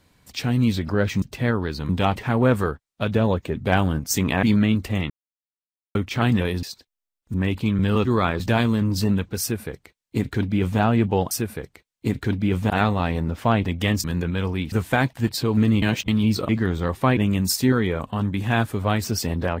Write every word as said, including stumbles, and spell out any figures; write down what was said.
Chinese aggression terrorism. However, a delicate balancing act maintain. Though China is making militarized islands in the Pacific, it could be a valuable Pacific. It could be a ally in the fight against in the Middle East. The fact that so many Chinese Uyghurs are fighting in Syria on behalf of ISIS and Al